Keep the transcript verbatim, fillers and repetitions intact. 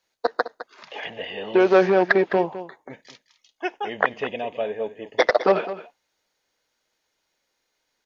They're in the hills. They're the hill people. We've been taken out by the hill people.